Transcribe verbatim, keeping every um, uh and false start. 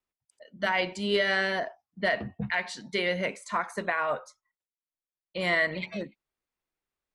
the idea that actually David Hicks talks about in his,